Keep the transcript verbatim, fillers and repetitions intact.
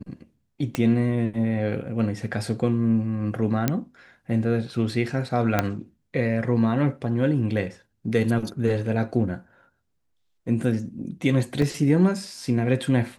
Y tiene, eh, bueno, y se casó con un rumano, entonces sus hijas hablan eh, rumano, español e inglés de na- desde la cuna. Entonces tienes tres idiomas sin haber hecho un